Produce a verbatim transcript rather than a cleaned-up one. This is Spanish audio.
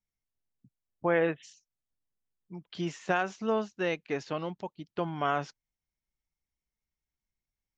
Pues quizás los de que son un poquito más